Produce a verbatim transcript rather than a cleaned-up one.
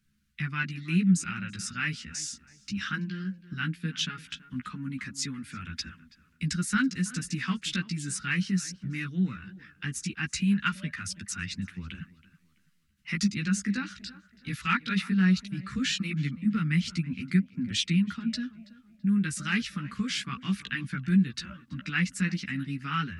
Er war die Lebensader des Reiches, die Handel, Landwirtschaft und Kommunikation förderte. Interessant ist, dass die Hauptstadt dieses Reiches, Meroe, als die Athen Afrikas bezeichnet wurde. Hättet ihr das gedacht? Ihr fragt euch vielleicht, wie Kusch neben dem übermächtigen Ägypten bestehen konnte? Nun, das Reich von Kusch war oft ein Verbündeter und gleichzeitig ein Rivale,